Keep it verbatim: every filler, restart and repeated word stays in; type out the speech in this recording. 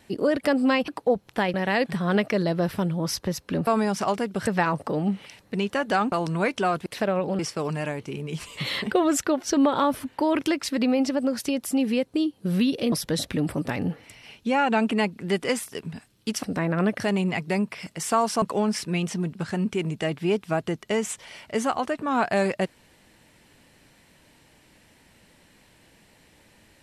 Die oorkant my ek optyd Rout Hanneke Libbe van Hospice Bloem. Waarmee ons altyd begin. Welkom. Benita, dank al nooit laat vir haar onwees vir onderhoud hier nie. Kom ons kop sommer af kortliks vir die mense wat nog steeds nie weet nie, wie en Hospice Bloemfontein. Ja, dankie. Ek, dit is iets van Fontein Hanneke en ek dink selfs al ons mense moet begin teen die tyd weet wat dit is, is daar altyd maar 'n uh,